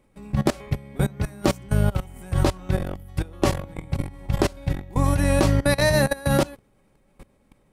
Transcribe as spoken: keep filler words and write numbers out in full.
when there's nothing left of me? Would it matter?